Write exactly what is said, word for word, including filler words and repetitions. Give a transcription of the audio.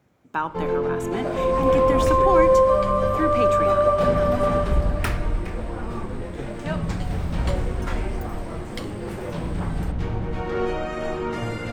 about their harassment and get their support through Patreon.